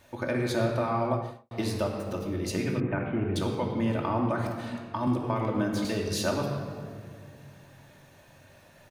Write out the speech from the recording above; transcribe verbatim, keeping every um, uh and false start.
nog ergens uit te halen, is dat, dat jullie zeggen van ja, geef eens ook wat meer aandacht aan de parlementsleden zelf.